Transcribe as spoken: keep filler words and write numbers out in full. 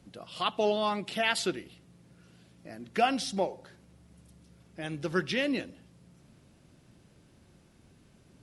to Hopalong Cassidy and Gunsmoke and The Virginian.